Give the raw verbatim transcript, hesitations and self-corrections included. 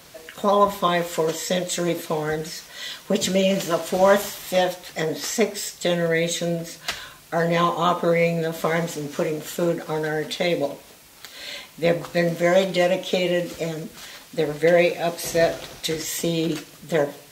qualify for century farms, which means the fourth, fifth, and sixth generations are now operating the farms and putting food on our table. They've been very dedicated, and they're very upset to see their